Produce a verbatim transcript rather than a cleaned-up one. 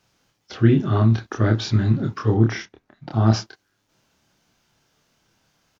Three armed tribesmen approached and asked,